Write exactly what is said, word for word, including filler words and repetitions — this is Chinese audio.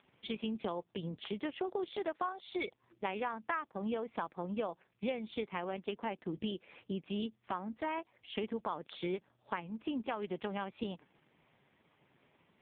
世新球秉持着说故事的方式，来让大朋友小朋友认识台湾这块土地，以及防灾、水土保持、环境教育的重要性。